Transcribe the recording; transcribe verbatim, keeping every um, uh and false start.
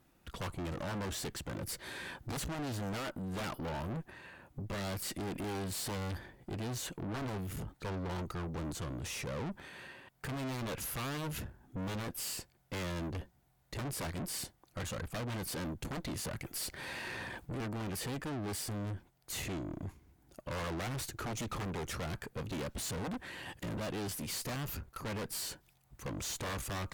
clocking in at almost six minutes. This one is not that long, but it is uh, it is one of the longer ones on the show, coming in at five minutes and ten seconds. Or sorry, five minutes and twenty seconds. We're going to take a listen to our last Koji Kondo track of the episode, and that is the staff credits from Star Fox